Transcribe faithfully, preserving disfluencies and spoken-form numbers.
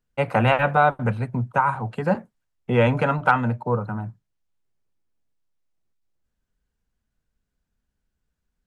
هي كلعبة بالريتم بتاعها وكده، هي يمكن أمتع من الكورة كمان.